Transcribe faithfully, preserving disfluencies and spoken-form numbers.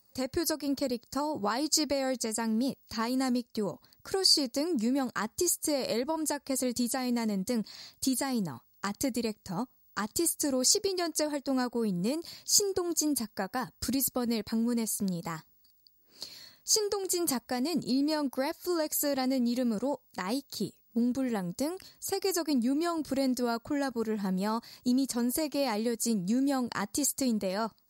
대표적인 캐릭터 와이지 베어 제작 및 다이나믹 듀오, 크러쉬 등 유명 아티스트의 앨범 자켓을 디자인하는 등 디자이너, 아트 디렉터, 아티스트로 십이 년째 활동하고 있는 신동진 작가가 브리즈번을 방문했습니다. 신동진 작가는 일명 그래플렉스라는 이름으로 나이키, 몽블랑 등 세계적인 유명 브랜드와 콜라보를 하며 이미 전 세계에 알려진 유명 아티스트인데요.